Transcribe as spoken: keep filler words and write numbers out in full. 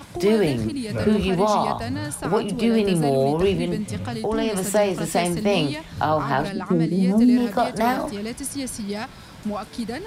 doing, who you are, what you do anymore, or even all I ever say is the same thing. Oh, how's the kingdom you got now?